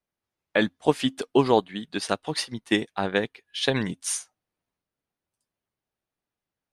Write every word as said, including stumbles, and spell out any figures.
Elle profite aujourd'hui de sa proximité avec Chemnitz.